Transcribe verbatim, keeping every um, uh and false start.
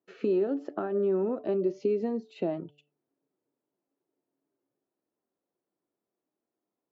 Fields are new and the seasons change.